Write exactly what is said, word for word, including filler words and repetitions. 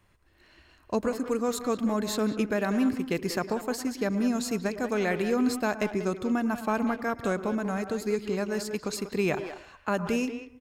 Ο Πρωθυπουργός Σκοτ Μόρισον υπεραμείνθηκε της απόφασης για μείωση δέκα δολαρίων στα επιδοτούμενα φάρμακα από το επόμενο έτος δύο χιλιάδες είκοσι τρία, αντί